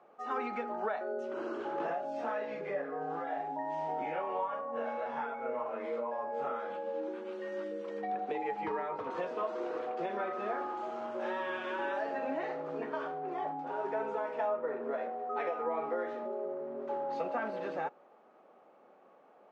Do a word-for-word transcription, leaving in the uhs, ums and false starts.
That's how you get wrecked. That's how you get wrecked. You don't want that to happen on you all the time. Maybe a few rounds of the pistol. Him right there. Uh, it didn't hit. No, no, the gun's not calibrated right. I got the wrong version. Sometimes it just happens.